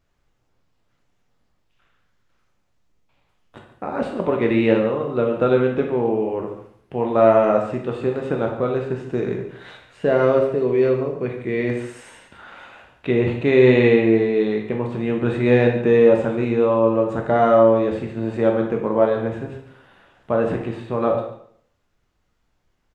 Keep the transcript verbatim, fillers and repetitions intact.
Ah, es una porquería, ¿no? Lamentablemente por, por las situaciones en las cuales este, se ha dado este gobierno, pues que es que es que, que hemos tenido un presidente, ha salido, lo han sacado y así sucesivamente por varias veces. Parece que sola,